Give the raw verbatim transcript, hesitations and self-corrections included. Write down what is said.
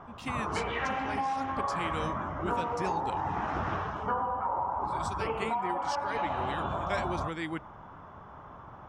kids to play hot potato with a dildo. So, so that game they were describing earlier, that was where they would